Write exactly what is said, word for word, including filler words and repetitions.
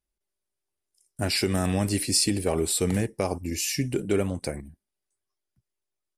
Un chemin moins difficile vers le sommet part du sud de la montagne.